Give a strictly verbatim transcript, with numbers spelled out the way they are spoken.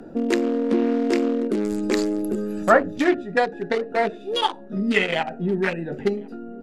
Right, Juice, you got your paintbrush? Yeah. Yeah, you ready to paint?